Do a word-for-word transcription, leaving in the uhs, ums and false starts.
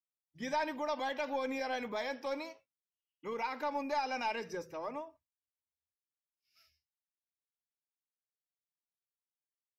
గిదానికి కూడా బయటకు పోనీయరని భయంతో నువ్వు రాకముందే వాళ్ళని అరెస్ట్ చేస్తావా? నువ్వు